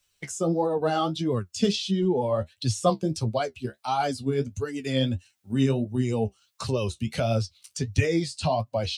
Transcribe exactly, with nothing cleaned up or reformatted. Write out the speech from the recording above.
somewhere around you, or tissue, or just something to wipe your eyes with. Bring it in real, real close, because today's talk by